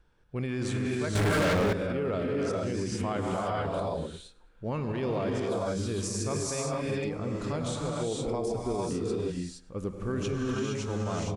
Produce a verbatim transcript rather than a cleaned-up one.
When it is reflected that the lira is nearly five dollars, one realizes that it is something of the unconscionable possibilities of the Persian commercial mind.